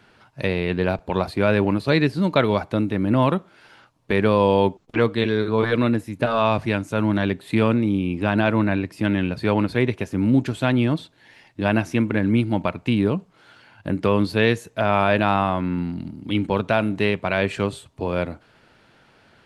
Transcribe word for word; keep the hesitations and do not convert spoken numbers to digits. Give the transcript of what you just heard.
eh, de la, por la ciudad de Buenos Aires. Es un cargo bastante menor, pero creo que el gobierno necesitaba afianzar una elección y ganar una elección en la ciudad de Buenos Aires, que hace muchos años gana siempre el mismo partido. Entonces, ah, era mm, importante para ellos poder